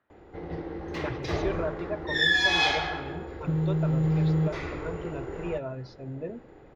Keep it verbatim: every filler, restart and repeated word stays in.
La ficció ràpida comença liberosament amb tota l'orquestra tocant una tríada descendent